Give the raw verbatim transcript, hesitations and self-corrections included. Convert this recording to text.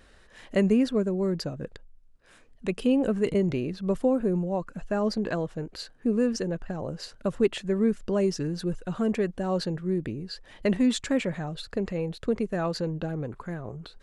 And these were the words of it: The king of the Indies, before whom walk a thousand elephants, who lives in a palace, of which the roof blazes with a hundred thousand rubies, and whose treasure house contains twenty thousand diamond crowns,